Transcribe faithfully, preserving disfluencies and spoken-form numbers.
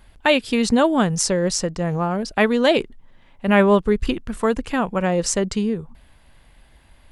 I accuse no one, sir, said Danglars. I relate, and I will repeat before the count what I have said to you.